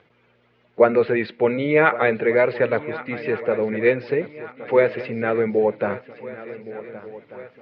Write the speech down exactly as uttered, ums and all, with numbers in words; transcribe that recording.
Cuando se disponía a entregarse a la justicia estadounidense, fue asesinado en Bogotá.